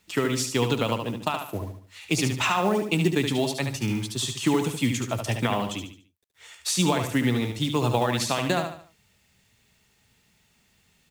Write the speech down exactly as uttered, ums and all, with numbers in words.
Security Skill Development Platform is empowering individuals and teams to secure the future of technology. See why three million people have already signed up